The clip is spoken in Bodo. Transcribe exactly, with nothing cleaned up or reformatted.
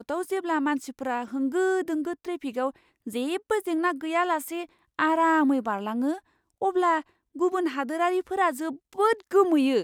भारताव जेब्ला मानसिफोरा होंगो दोंगो ट्रेफिकआव जेबो जेंना गैयालासे आरामै बारलाङो, अब्ला गुबुन हादोरारिफोरा जोबोद गोमोयो!